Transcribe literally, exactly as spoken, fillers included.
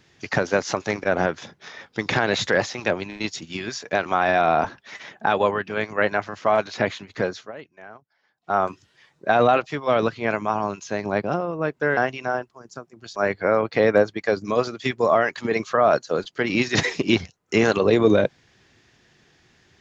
because that's something that I've been kind of stressing that we need to use at my uh, at what we're doing right now for fraud detection. Because right now, um, a lot of people are looking at our model and saying like, oh, like they're ninety-nine point something percent. Like, oh, okay, that's because most of the people aren't committing fraud. So it's pretty easy to, easy to label that.